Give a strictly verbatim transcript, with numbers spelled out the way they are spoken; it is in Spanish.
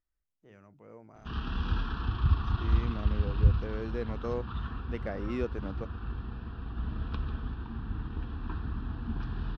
que yo no puedo más. Sí, mano, yo, yo te, te noto decaído, te noto